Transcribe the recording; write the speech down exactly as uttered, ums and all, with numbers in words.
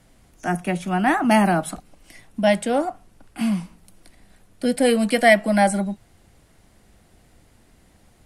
तथ क्या वन मेहराब सा बचो तुम थो किताब को नजर